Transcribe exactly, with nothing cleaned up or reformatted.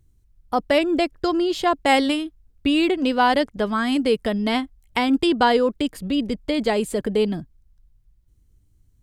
Appendectomy शा पैह्‌लें पीड़ निवारक दवाएं दे कन्नै एंटीबायोटिक्स बी दित्ते जाई सकदे न।